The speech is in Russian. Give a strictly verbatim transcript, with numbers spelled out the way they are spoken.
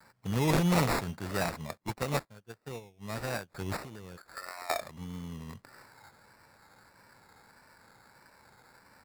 нужно меньше энтузиазма. И, конечно, это все умножается, усиливается